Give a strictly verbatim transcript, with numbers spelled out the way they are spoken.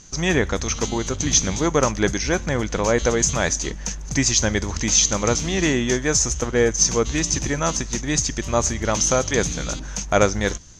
В размере катушка будет отличным выбором для бюджетной ультралайтовой снасти. В тысячном и двухтысячном размере ее вес составляет всего двести тринадцать и двести пятнадцать грамм соответственно, а размер